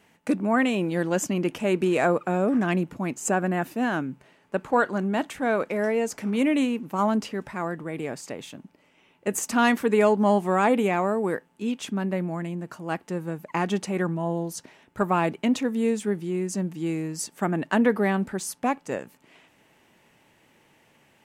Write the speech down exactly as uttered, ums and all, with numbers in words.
Good morning. You're listening to K B O O ninety point seven F M, the Portland metro area's community volunteer-powered radio station. It's time for the Old Mole Variety Hour, where each Monday morning the collective of agitator moles provide interviews, reviews, and views from an underground perspective.